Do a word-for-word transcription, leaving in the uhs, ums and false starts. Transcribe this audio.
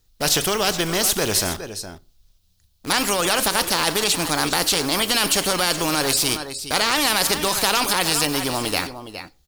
و چطور باید به مصر برسم؟ من رویا رو فقط تعبیرش میکنم بچه، نمیدونم چطور باید به اونا رسید. برای همین هم هست که دخترام خرج زندگی ما میدن.